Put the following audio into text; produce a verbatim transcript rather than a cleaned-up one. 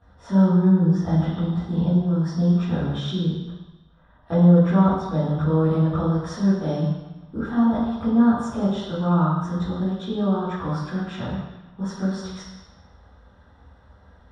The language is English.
So Ruse entered into the inmost nature of a sheep, and knew a draughtsman employed in a public survey, who found that he could not sketch the rocks until their geological structure was first explained.